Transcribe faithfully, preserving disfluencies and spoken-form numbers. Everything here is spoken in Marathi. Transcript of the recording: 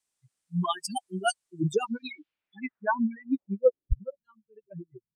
माझ्या अंगात ऊर्जा भरली आणि त्यामुळे मी दिवसभर काम करत राहिले.